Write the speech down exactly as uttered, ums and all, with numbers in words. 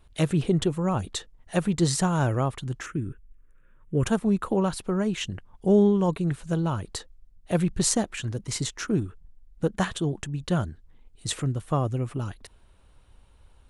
every hint of right, every desire after the true, whatever we call aspiration, all longing for the light, every perception that this is true, that that ought to be done, is from the Father of light.